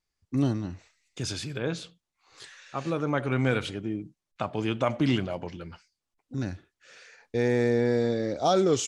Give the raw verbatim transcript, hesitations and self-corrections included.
Ναι, ναι. Και σε σειρές. Απλά δεν μακροημέρευσε, γιατί τα πόδια ήταν πύληνα, όπως λέμε. Ναι. Ε, άλλος